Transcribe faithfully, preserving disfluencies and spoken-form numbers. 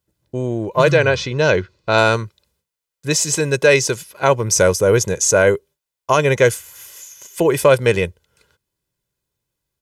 Ooh, I don't actually know. Um, this is in the days of album sales, though, isn't it? So I'm going to go forty-five million.